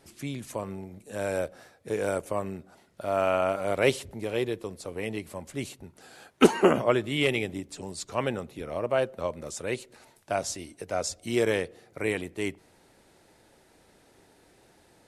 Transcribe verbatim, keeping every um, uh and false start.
viel von, äh, äh, von äh, Rechten geredet und so wenig von Pflichten. Alle diejenigen, die zu uns kommen und hier arbeiten, haben das Recht, dass, sie, dass ihre Realität